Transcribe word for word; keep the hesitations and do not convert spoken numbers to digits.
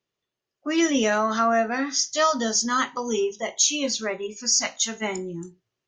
Giulio, however, still does not believe that she is ready for such a venue.